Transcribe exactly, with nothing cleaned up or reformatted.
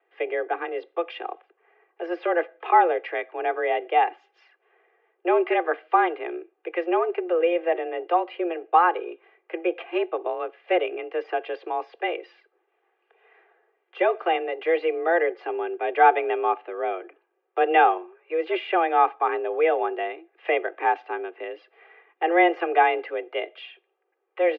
figure behind his bookshelf, as a sort of parlor trick whenever he had guests. No one could ever find him, because no one could believe that an adult human body could be capable of fitting into such a small space. Joe claimed that Jersey murdered someone by driving them off the road. But no, he was just showing off behind the wheel one day, favorite pastime of his, and ran some guy into a ditch. There's